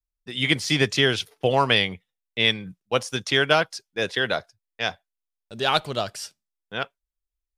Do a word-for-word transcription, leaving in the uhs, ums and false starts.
you can see the tears forming in what's the tear duct? The tear duct. Yeah. The aqueducts. Yeah.